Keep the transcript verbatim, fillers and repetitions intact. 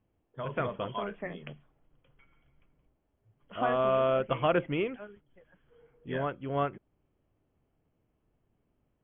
Tell that us sounds about fun. the hottest memes. Uh, the hottest memes? You yeah. want, you want...